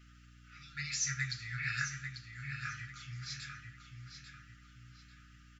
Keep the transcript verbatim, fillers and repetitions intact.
How many siblings do you have? Siblings do you have?